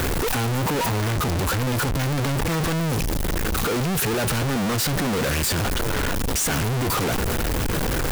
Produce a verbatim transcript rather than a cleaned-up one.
आमाको औँलाको मुखनीको पानी बग्दा पनि कहिले फेला पार्न नसक्ने रहेछ। साह्रै दुःख लाग्यो।